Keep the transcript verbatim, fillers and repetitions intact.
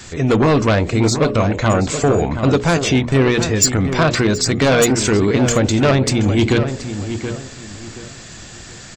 in the world rankings but on current form and the patchy period his compatriots are going through in twenty nineteen he could